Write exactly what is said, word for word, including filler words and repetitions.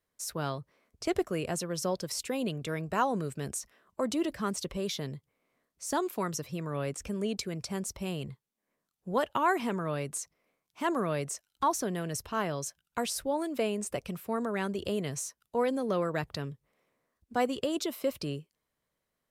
swell, typically as a result of straining during bowel movements or due to constipation. Some forms of hemorrhoids can lead to intense pain. What are hemorrhoids? Hemorrhoids, also known as piles, are swollen veins that can form around the anus or in the lower rectum. By the age of fifty,